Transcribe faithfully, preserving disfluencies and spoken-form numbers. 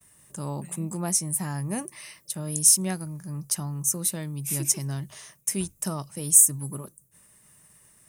더 네. 궁금하신 사항은 저희 심야관광청 소셜미디어 채널 트위터, 페이스북으로